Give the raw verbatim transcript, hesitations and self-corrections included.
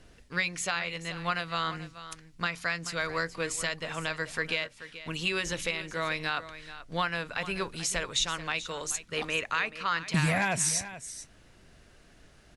ringside, and then one of um my friends who I work with said that he'll never forget when he was a fan growing up. One of I think it, he said it was Shawn Michaels. They made eye contact. Yes.